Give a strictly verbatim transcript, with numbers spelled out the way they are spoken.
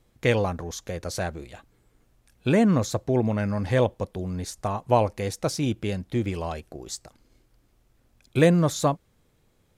kellanruskeita sävyjä. Lennossa pulmunen on helppo tunnistaa valkeista siipien tyvilaikuista. Lennossa